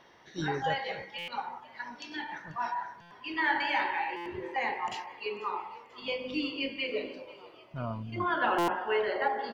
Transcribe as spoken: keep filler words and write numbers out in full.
有的。囡仔你也家己使吼，经吼，伊的记忆力会做。嗯。因为老人陪着咱。